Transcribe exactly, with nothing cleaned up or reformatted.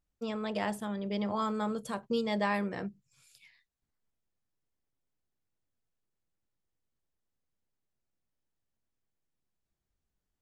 yanına gelsem hani beni o anlamda tatmin eder mi?